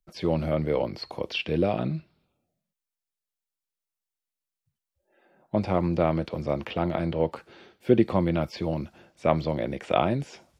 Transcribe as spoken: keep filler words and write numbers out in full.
hören wir uns kurz Stille an und haben damit unseren Klangeindruck für die Kombination Samsung N X eins